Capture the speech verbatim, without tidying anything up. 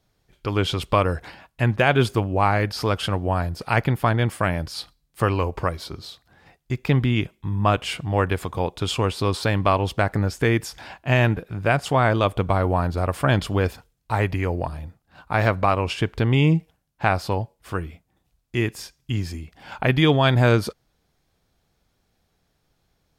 delicious butter. And that is the wide selection of wines I can find in France for low prices. It can be much more difficult to source those same bottles back in the States, and that's why I love to buy wines out of France with Ideal Wine. I have bottles shipped to me, hassle-free. It's easy. Ideal Wine has